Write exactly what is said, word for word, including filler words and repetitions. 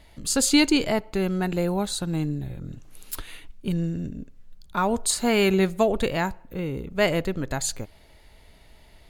Så siger de, at øh, man laver sådan en, øh, en aftale, hvor det er, øh, hvad er det, med der skal